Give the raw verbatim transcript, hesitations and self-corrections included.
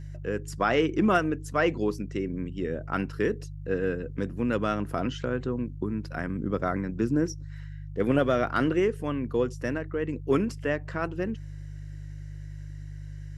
äh, zwei, immer mit zwei großen Themen hier antritt, äh, mit wunderbaren Veranstaltungen und einem überragenden Business. Der wunderbare André von Gold Standard Grading und der Card Venture.